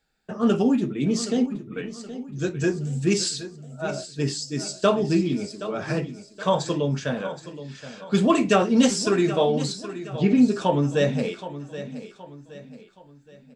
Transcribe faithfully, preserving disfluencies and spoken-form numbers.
unavoidably, inescapably, that this uh, this this double dealing, as it were, had cast a long shadow. Because what it does, it necessarily involves giving the Commons their head.